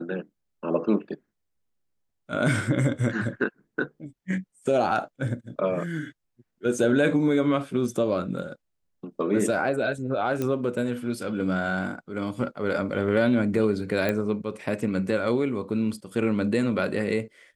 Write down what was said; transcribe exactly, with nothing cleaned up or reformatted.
تمام، على طول كده. بسرعة. اه بس قبلها أكون مجمع فلوس طبعا. بس طبيعي. عايز عايز عايز أظبط تاني الفلوس قبل ما قبل ما أخ- قبل قبل قبل يعني ما أتجوز وكده. عايز أظبط حياتي المادية الأول وأكون مستقر ماديا، وبعدها إيه